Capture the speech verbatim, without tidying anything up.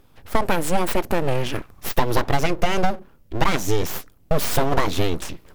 Fantasia sertaneja. Estamos apresentando Brasis, o som da gente.